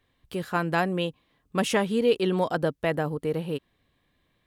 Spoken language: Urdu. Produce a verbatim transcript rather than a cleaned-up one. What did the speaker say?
کہ خاندان میں مشاہیر علم و ادب پیدا ہوتے رہے۔